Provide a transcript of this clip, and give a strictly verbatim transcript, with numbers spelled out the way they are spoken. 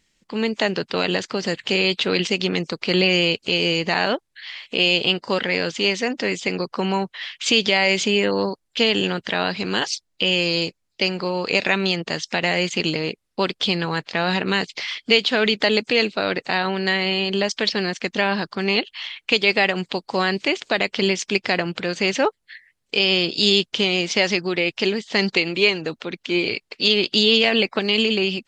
comentando todas las cosas que he hecho, el seguimiento que le he dado eh, en correos y eso, entonces tengo como, si ya he decidido que él no trabaje más, eh, tengo herramientas para decirle por qué no va a trabajar más. De hecho, ahorita le pido el favor a una de las personas que trabaja con él que llegara un poco antes para que le explicara un proceso eh, y que se asegure de que lo está entendiendo, porque, y, y hablé con él y le dije